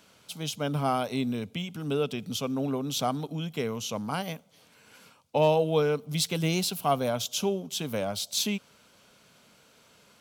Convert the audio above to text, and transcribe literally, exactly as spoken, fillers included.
hvis man har en bibel med, og det er den sådan nogenlunde samme udgave som mig. Og øh, vi skal læse fra vers to til vers ti.